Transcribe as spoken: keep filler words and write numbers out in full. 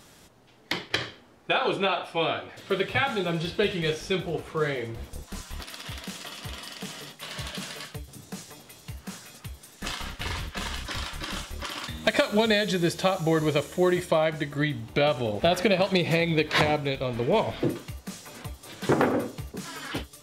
That was not fun. For the cabinet, I'm just making a simple frame. I cut one edge of this top board with a forty-five degree bevel. That's gonna help me hang the cabinet on the wall.